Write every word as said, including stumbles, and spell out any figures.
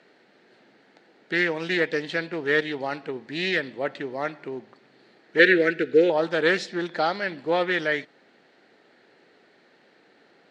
Pay only attention to where you want to be and what you want to, where you want to go. All the rest will come and go away like